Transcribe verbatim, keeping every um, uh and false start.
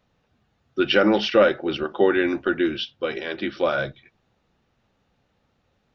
The General Strike was recorded and produced by Anti-Flag.